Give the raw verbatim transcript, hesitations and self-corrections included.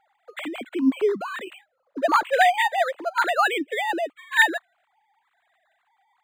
connecting to your body. The more I have every time I go on Instagram, it's